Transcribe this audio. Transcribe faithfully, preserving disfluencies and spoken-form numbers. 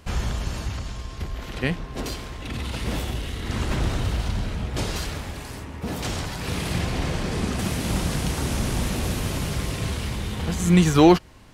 Okay. Das ist nicht so